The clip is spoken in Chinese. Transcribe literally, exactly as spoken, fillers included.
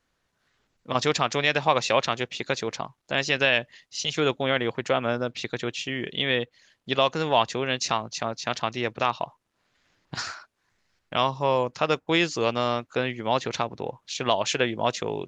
网球场中间再画个小场，就匹克球场。但是现在新修的公园里会专门的匹克球区域，因为你老跟网球人抢抢抢场地也不大好。然后它的规则呢跟羽毛球差不多，是老式的羽毛球